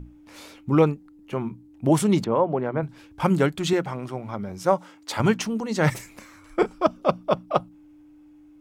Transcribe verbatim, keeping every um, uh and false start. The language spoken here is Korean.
물론 좀 모순이죠. 뭐냐면 밤 열두 시에 방송하면서 잠을 충분히 자야 된다.